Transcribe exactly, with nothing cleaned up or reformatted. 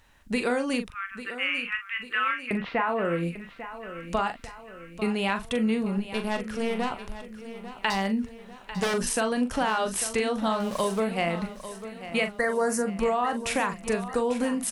The early part of the, the early, the early and showery, and showery, but in the afternoon it had cleared up, and though sullen clouds still hung overhead, yet there was a broad tract of golden